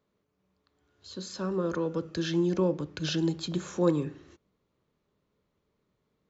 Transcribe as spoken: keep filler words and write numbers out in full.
все самое робот ты же не робот ты же на телефоне